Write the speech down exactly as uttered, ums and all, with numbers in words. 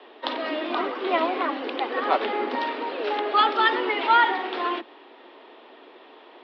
ยังไม่ทำพ่อพ่อทำไมพ่อ